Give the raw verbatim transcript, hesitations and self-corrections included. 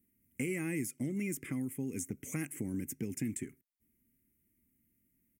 A I is only as powerful as the platform it's built into.